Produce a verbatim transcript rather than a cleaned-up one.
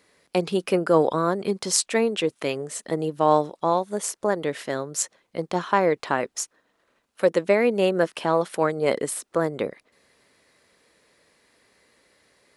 and he can go on into Stranger Things and evolve all the Splendor films into higher types, for the very name of California is splendor.